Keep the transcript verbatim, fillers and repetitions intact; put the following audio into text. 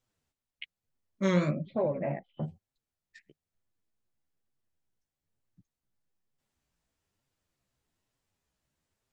うん、そうね。